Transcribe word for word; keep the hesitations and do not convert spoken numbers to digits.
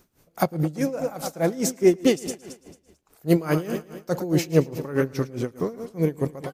А победила австралийская песня. Внимание, такого еще не было в программе «Черное зеркало». Смотри,